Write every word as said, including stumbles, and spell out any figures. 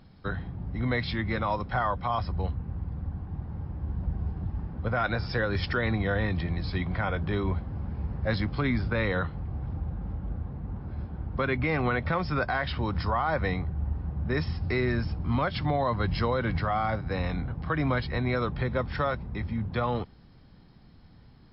You can make sure you're getting all the power possible without necessarily straining your engine, so you can kind of do as you please there. But again, when it comes to the actual driving, this is much more of a joy to drive than pretty much any other pickup truck if you don't